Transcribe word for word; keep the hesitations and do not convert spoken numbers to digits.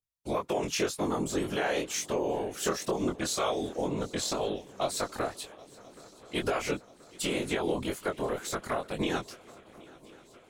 Платон честно нам заявляет, что все, что он написал, он написал о Сократе. И даже те диалоги, в которых Сократа нет,